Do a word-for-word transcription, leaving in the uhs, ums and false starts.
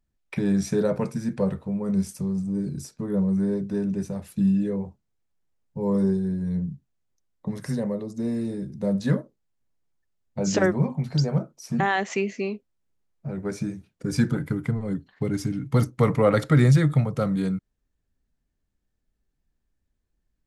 que será participar como en estos, de- estos programas de- del desafío o de, ¿cómo es que se llaman los de Nat Geo? ¿Al Sur- desnudo? ¿Cómo es que se llama? Sí, ah, sí, sí. algo así. Entonces sí, pero creo que me voy por ese, pues por probar la experiencia y como también